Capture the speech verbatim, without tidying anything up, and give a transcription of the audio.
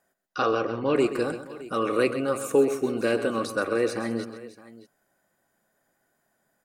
A l'Armòrica, el regne fou fundat en els darrers anys